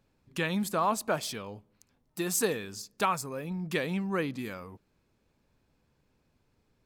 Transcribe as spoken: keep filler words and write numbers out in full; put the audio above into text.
GameStar Special. This is Dazzling Game Radio.